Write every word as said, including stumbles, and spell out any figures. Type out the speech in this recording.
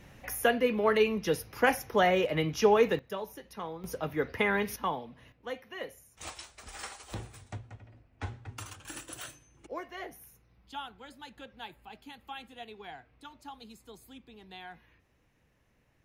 Sunday morning, just press play and enjoy the dulcet tones of your parents' home, like this. Or this. John, where's my good knife? I can't find it anywhere. Don't tell me he's still sleeping in there.